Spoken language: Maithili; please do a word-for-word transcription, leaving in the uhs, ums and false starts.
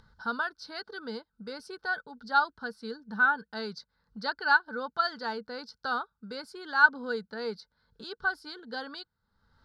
हमर क्षेत्रमे बेसीतर उपजाउ फसिल धान अछि जकरा रोपल जाइत अछि तँ बेसी लाभ होइत अछि। ई फसिल गर्मीक